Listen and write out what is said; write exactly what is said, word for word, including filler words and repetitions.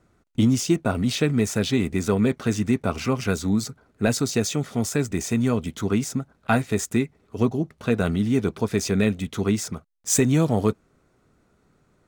Initiée par Michel Messager et désormais présidée par Georges Azouz, l'Association française des seniors du tourisme, A F S T, regroupe près d'un millier de professionnels du tourisme, seniors en retraite.